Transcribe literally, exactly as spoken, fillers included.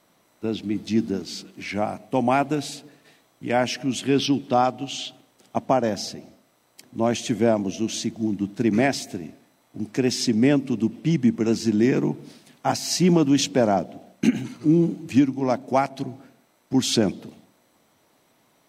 das medidas já tomadas e acho que os resultados aparecem. Nós tivemos no segundo trimestre um crescimento do P I B brasileiro acima do esperado, um vírgula quatro por cento.